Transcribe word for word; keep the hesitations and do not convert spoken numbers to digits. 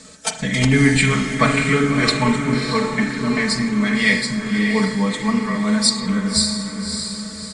The individual particularly responsible for patronizing maniacs in Hollywood was one Romanesque Hilarius.